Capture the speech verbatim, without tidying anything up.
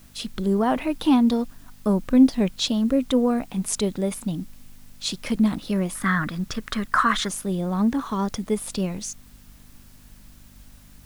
She blew out her candle, opened her chamber door, and stood listening. She could not hear a sound and tiptoed cautiously along the hall to the stairs.